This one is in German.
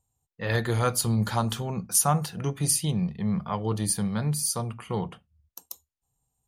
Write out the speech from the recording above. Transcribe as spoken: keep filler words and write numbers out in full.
Er gehört zum Kanton Saint-Lupicin im Arrondissement Saint-Claude.